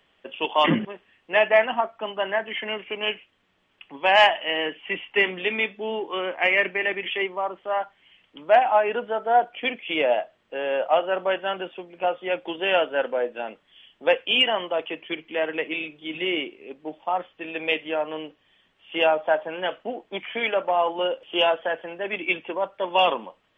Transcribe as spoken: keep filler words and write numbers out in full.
çoxalıb mı? Nədəni haqqında nə düşünürsünüz və e, sistemli mi bu, e, əgər belə bir şey varsa və ayrıca da Türkiyə, e, Azərbaycan Respublikası ya Kuzey Azərbaycan və İrandakı Türklərlə ilgili bu fars dilli medyanın siyasətində, bu üçü ilə bağlı siyasətində bir irtibat da var mı?